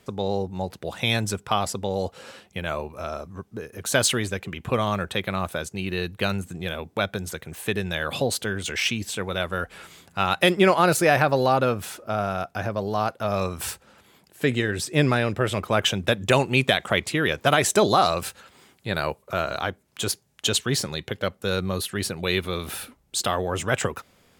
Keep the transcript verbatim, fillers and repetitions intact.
multiple hands if possible, you know, uh, accessories that can be put on or taken off as needed, guns, you know, weapons that can fit in their holsters or sheaths or whatever. Uh, and, you know, honestly, I have a lot of, uh, I have a lot of figures in my own personal collection that don't meet that criteria that I still love. You know, uh, I just, just recently picked up the most recent wave of Star Wars retro.